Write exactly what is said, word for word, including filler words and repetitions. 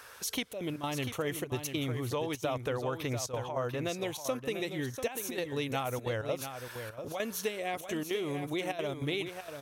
Just keep them in mind and pray for the team who's always out there working so hard. And then there's something that you're definitely not aware of. Wednesday afternoon, we had a major